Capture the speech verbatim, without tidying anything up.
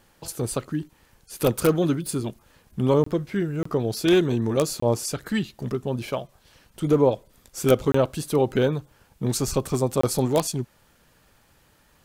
c'est un circuit. C'est un très bon début de saison. Nous n'aurions pas pu mieux commencer, mais Imola sera un circuit complètement différent. Tout d'abord, c'est la première piste européenne, donc ça sera très intéressant de voir si nous...